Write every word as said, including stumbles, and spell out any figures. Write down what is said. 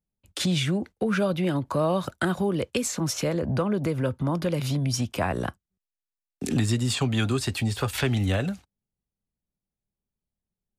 qui joue aujourd'hui encore un rôle essentiel dans le développement de la vie musicale. Les éditions Biodo, c'est une histoire familiale.